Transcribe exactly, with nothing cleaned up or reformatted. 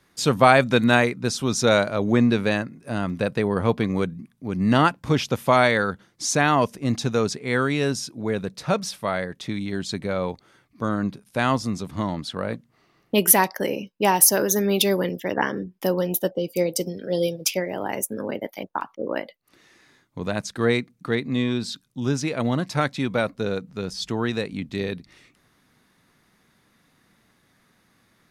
survived the night. This was a, a wind event um, that they were hoping would, would not push the fire south into those areas where the Tubbs Fire two years ago burned thousands of homes, right? Exactly. Yeah, so it was a major win for them. The winds that they feared didn't really materialize in the way that they thought they would. Well, that's great. Great news. Lizzie, I want to talk to you about the, the story that you did.